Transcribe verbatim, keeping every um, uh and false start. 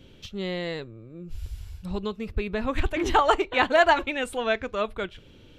hodnotných príbehoch a tak ďalej. Ja hľadám iné slovo ako to obkoč.